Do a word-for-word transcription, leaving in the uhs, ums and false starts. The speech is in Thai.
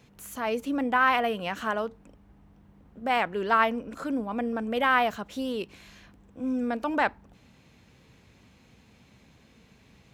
ไซส์ที่มันได้อะไรอย่างเงี้ยค่ะแล้วแบบหรือลายคือหนูว่ามันมันไม่ได้อะค่ะพี่มันต้องแบบ